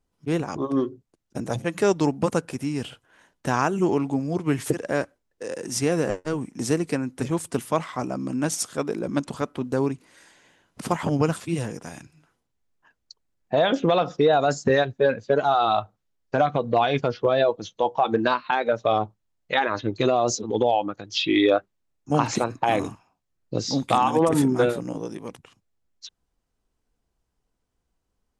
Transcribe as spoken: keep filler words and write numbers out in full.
بيلعب. مم. انت عشان كده ضرباتك كتير، تعلق الجمهور بالفرقة آه، زيادة قوي. لذلك كان انت شفت الفرحة لما الناس خد، لما انتوا خدتوا الدوري، فرحة مبالغ فيها يا جدعان. هي مش مبالغ فيها، بس هي الفرقه فرقه فرقه كانت ضعيفه شويه، وكنتش متوقع منها حاجه. ف يعني عشان كده بس الموضوع ما كانش احسن ممكن حاجه. اه. بس ممكن انا متفق معاك في فعموما، النقطة دي برضو.